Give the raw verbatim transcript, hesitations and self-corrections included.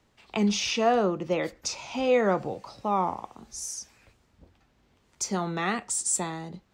and showed their terrible claws, till Max said,